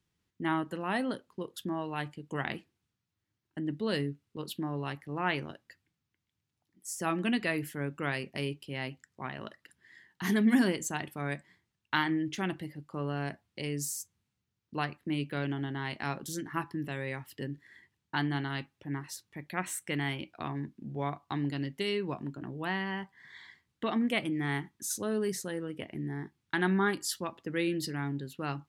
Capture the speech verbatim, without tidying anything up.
Now the lilac looks more like a grey and the blue looks more like a lilac. So I'm going to go for a grey, aka lilac. And I'm really excited for it. And trying to pick a colour is like me going on a night out. It doesn't happen very often. And then I procrastinate on what I'm going to do, what I'm going to wear. But I'm getting there, slowly, slowly getting there. And I might swap the rooms around as well.